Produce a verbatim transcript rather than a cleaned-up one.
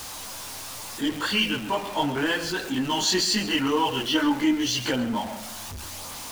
Épris de pop anglaise, ils n'ont cessé dès lors de dialoguer musicalement.